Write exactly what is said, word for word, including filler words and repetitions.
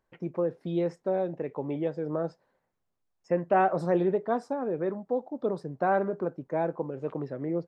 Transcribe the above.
tipo de fiesta, entre comillas, es más sentar, o sea, salir de casa, beber un poco, pero sentarme, platicar, conversar con mis amigos.